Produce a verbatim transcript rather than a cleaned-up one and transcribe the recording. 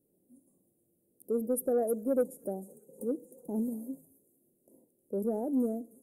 To jsi dostala od dědečka. Ano. Pořádně.